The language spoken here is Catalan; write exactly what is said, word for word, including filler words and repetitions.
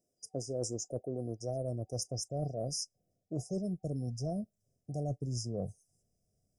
Els pagesos que colonitzaven aquestes terres ho feren per mitjà de la prisió.